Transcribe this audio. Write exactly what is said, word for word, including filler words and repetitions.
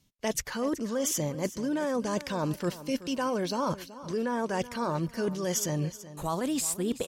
That's code LISTEN at Blue Nile dot com for fifty dollars off. Blue Nile dot com, code LISTEN. Quality sleep